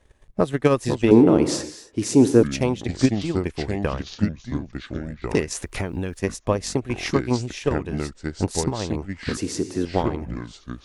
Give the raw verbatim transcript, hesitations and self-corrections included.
As regards his being nice, he seems to have changed a good deal before he died. This the Count noticed by simply shrugging his shoulders and smiling as he sipped his wine.